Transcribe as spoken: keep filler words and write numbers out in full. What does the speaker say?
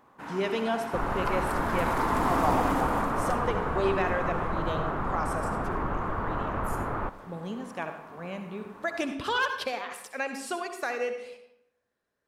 giving us the biggest gift of all. Something way better than eating processed food ingredients. Melina's got a brand new frickin' podcast, and I'm so excited.